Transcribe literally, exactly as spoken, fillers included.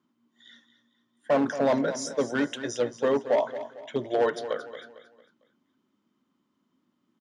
From Columbus, the route is a road walk to Lordsburg.